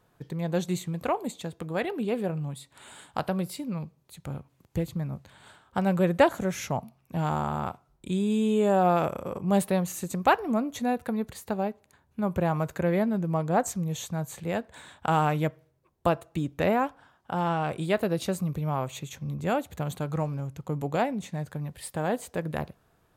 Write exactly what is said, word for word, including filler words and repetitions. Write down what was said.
Ты меня дождись у метро, мы сейчас поговорим, и я вернусь. А там идти, ну, типа, пять минут. Она говорит, да, хорошо. И мы остаемся с этим парнем, он начинает ко мне приставать. Ну, прям откровенно домогаться, мне шестнадцать лет. Я подпитая. И я тогда, честно, не понимала вообще, что мне делать, потому что огромный вот такой бугай начинает ко мне приставать и так далее.